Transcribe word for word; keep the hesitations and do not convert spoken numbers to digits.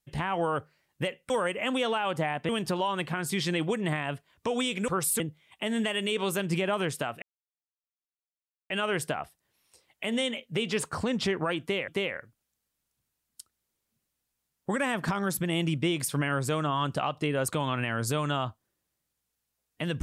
power that for it, and we allow it to happen into law in the Constitution they wouldn't have, but we ignore person, and then that enables them to get other stuff and other stuff. And then they just clinch it right there. There. We're going to have Congressman Andy Biggs from Arizona on to update us going on in Arizona. And the